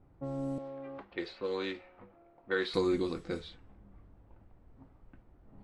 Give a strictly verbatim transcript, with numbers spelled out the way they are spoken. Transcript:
Okay, slowly, very slowly, it goes like this.